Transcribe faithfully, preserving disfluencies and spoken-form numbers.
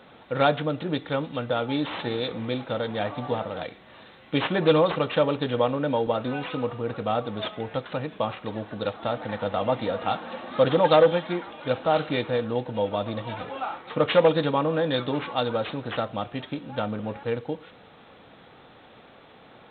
राज्य मंत्री विक्रम मंडावी से मिलकर न्याय की गुहार लगाई। पिछले दिनों सुरक्षा बल के जवानों ने माओवादियों से मुठभेड़ के बाद विस्फोटक सहित पांच लोगों को गिरफ्तार करने का दावा किया था। परिजनों का आरोप है कि गिरफ्तार किए गए लोग माओवादी नहीं हैं। सुरक्षा बल के जवानों ने निर्दोष आदिवासियों के साथ मारपीट की। ग्रामीण मुठभेड़ को